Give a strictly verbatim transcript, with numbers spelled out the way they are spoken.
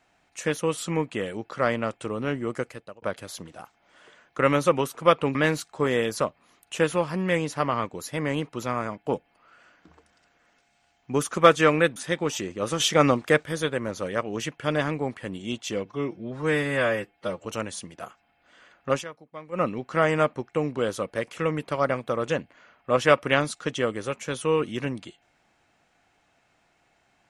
최소 스무 개의 우크라이나 드론을 요격했다고 밝혔습니다. 그러면서 모스크바 동맨스코에에서 최소 한 명이 사망하고 세 명이 부상하고 모스크바 지역 내 세 곳이 여섯 시간 넘게 폐쇄되면서 약 오십 편의 항공편이 이 지역을 우회해야 했다고 전했습니다. 러시아 국방부는 우크라이나 북동부에서 백 킬로미터가량 떨어진 러시아 브리안스크 지역에서 최소 칠십 기,